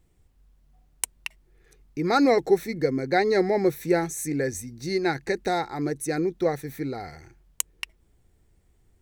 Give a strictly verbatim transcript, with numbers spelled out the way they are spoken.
Emmanuel Kofi Game ganye mɔmefia si le zi dzi na Keta Ametianutoa fifi laa.